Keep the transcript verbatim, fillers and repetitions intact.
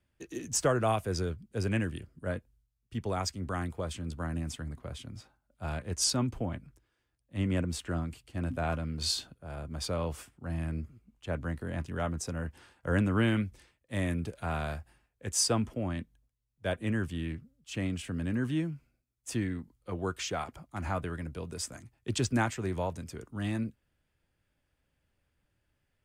it started off as a as an interview, right? People asking Brian questions, Brian answering the questions. Uh, at some point, Amy Adams Strunk, Kenneth Adams, uh, myself, Rand, Chad Brinker, Anthony Robinson are are in the room, and uh, at some point, that interview changed from an interview to a workshop on how they were going to build this thing. It just naturally evolved into it. Rand